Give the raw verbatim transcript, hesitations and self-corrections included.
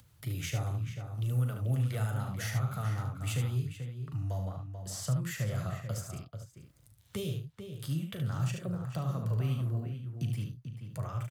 तेषां न्यूनमूल्यानां शाकानां विषये मम संशयः अस्ति। ते कीटनाशकमुक्ताः भवेयुः इति प्रार्थये।